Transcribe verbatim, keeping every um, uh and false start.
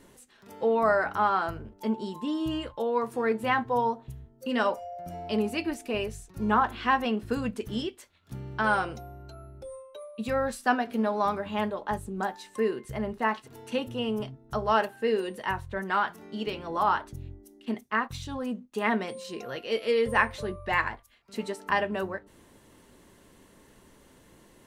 or um, an E D, or for example, you know, in Izuku's case, not having food to eat, um, your stomach can no longer handle as much foods. And in fact, taking a lot of foods after not eating a lot can actually damage you. Like, it, it is actually bad to just out of nowhere